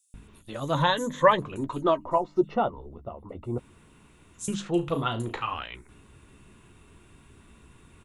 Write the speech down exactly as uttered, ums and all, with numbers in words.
On the other hand, Franklin could not cross the channel without making it useful to mankind.